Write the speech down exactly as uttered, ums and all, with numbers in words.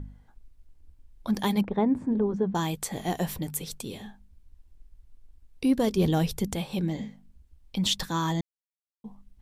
und eine grenzenlose Weite eröffnet sich dir. Über dir leuchtet der Himmel in Strahlen.